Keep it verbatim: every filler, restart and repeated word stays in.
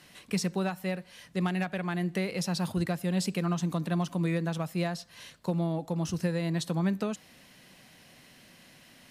que se pueda hacer de manera permanente esas adjudicaciones y que no nos encontremos con viviendas vacías como, como sucede en estos momentos.